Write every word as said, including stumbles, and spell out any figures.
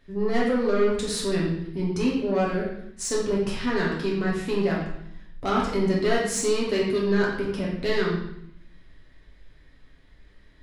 Never learned to swim. In deep water, simply cannot keep my feet up. But in the Dead Sea, they could not be kept down.